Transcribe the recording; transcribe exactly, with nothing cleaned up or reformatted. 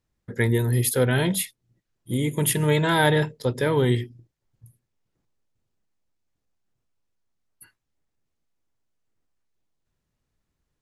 Aprendi no restaurante e continuei na área, tô até hoje.